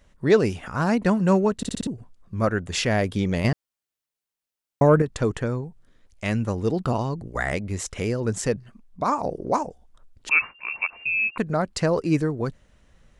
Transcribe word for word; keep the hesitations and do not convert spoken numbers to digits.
"Really, I don't know what to do," muttered the Shaggy Man. Hard at Toto, and the little dog wagged his tail and said, "Bow, wow." Could not tell either what